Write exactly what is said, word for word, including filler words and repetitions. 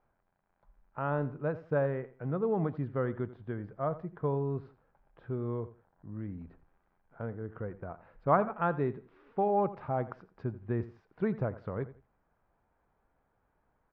And let's say another one which is very good to do is articles to read. And I'm going to create that. So I've added four tags to this, three tags, sorry.